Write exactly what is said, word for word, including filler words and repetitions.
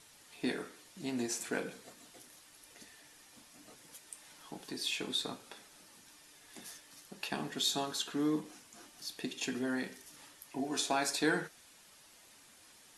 here in this thread. Hope this shows up. A countersunk screw. It's pictured very oversized here.